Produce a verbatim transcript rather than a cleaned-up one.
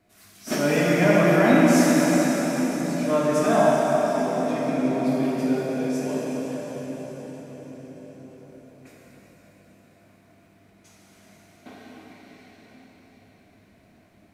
So here we go, my friends. Let's try this out. See what chicken wants me to taste like.